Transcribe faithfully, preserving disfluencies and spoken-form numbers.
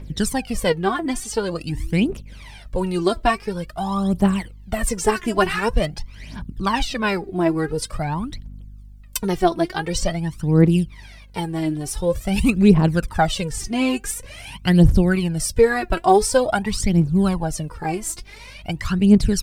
just like you said, not necessarily what you think, but when you look back, you're like, oh, that that's exactly what happened. Last year, my, my word was crowned, and I felt like understanding authority. And then this whole thing we had with crushing snakes and authority in the spirit, but also understanding who I was in Christ and coming into his